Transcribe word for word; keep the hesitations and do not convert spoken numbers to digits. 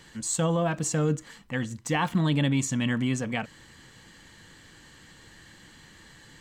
Solo episodes. There's definitely going to be some interviews. I've got